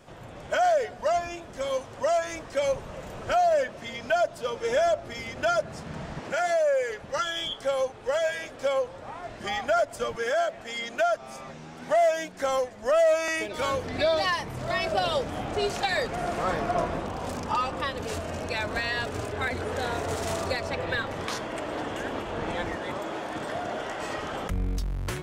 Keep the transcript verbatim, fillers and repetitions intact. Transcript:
Hey, raincoat, raincoat. Hey, peanuts over here, peanuts. Hey, raincoat, raincoat. Peanuts over here, peanuts. Raincoat, raincoat. Peanuts, raincoat, t-shirts. All kind of music. We got rap, party stuff. You gotta check them out.